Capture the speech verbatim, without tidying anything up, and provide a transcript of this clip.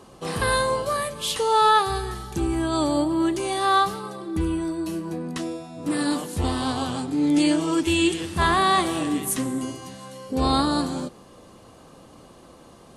看玩耍丢了牛，那放牛的孩子忘